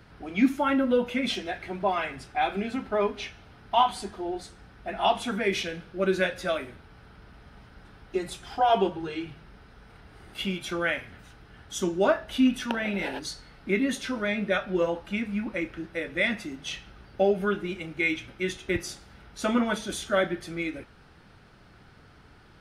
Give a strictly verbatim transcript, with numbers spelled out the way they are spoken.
When you find a location that combines avenues of approach, obstacles, and observation, what does that tell you? It's probably key terrain. So what key terrain is, it is terrain that will give you an advantage over the engagement. It's, it's, someone once described it to me that